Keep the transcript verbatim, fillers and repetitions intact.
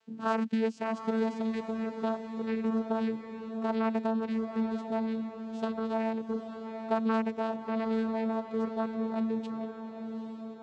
భారతీయ శాస్త్రీయ సంగీతం యొక్క రెండు రూపాలు కర్ణాటక మరియు హిందుస్థానీ సంప్రదాయాలకు కర్ణాటక గణనీయమైన తీర్మానం అందించింది.